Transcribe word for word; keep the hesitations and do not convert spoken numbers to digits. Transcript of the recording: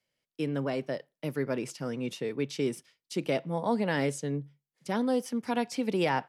in the way that everybody's telling you to, which is to get more organized and download some productivity app